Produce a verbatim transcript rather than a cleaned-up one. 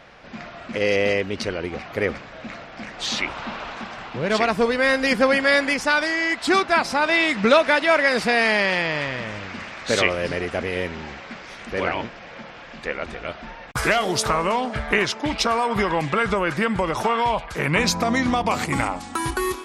Eh, Michel Arias, creo. Sí. Bueno, sí. Para Zubimendi, Zubimendi, Sadik, chuta Sadik, bloca Jorgensen. Pero sí. Lo de Emery también. Tela. Bueno, tela, tela. ¿Te ha gustado? Escucha el audio completo de Tiempo de Juego en esta misma página.